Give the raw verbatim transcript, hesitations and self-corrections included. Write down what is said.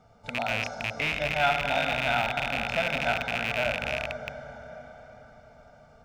demise. Eight and a half, nine and a half, and ten and a half degree head.